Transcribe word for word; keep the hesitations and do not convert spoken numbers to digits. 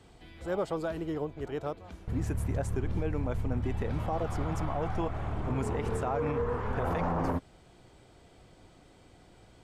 selber schon so einige Runden gedreht hat. Wie ist jetzt die erste Rückmeldung mal von einem D T M-Fahrer zu unserem Auto? Man muss echt sagen, perfekt.